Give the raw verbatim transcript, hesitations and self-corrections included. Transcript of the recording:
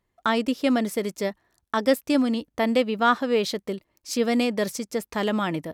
ഐതിഹ്യമനുസരിച്ച് അഗസ്ത്യമുനി തന്റെ വിവാഹവേഷത്തിൽ ശിവനെ ദർശിച്ച സ്ഥലമാണിത്